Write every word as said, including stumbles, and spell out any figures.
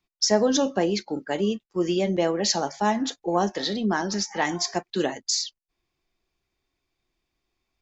Segons el país conquerit podien veure's elefants o altres animals estranys capturats.